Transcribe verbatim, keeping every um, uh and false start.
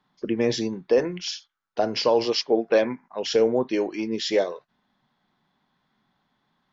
En els primers intents tan sols escoltem el seu motiu inicial.